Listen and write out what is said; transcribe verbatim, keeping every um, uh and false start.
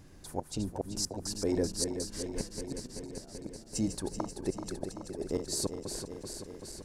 fourteen point six beta T to update